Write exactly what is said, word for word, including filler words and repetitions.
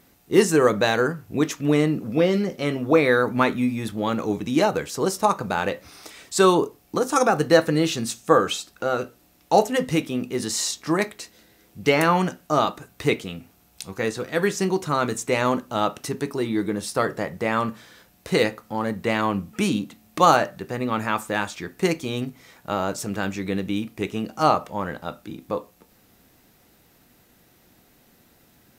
Is there a better? Which, when, when, and where might you use one over the other? So let's talk about it. So let's talk about the definitions first. Uh, alternate picking is a strict down-up picking. Okay, so every single time it's down-up, typically you're going to start that down pick on a down beat, but depending on how fast you're picking, uh, sometimes you're going to be picking up on an upbeat. But